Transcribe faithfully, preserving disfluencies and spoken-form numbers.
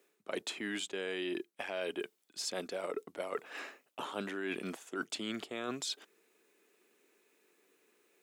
by Tuesday had sent out about one hundred thirteen cans.